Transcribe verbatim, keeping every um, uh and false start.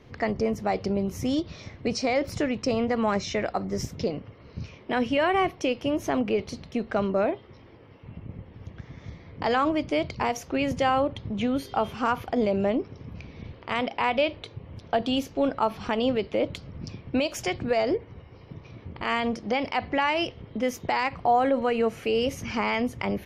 contains vitamin C, which helps to retain the moisture of the skin. Now here I have taken some grated cucumber. Along with it, I have squeezed out juice of half a lemon and added a teaspoon of honey with it. Mixed it well and then apply this pack all over your face, hands and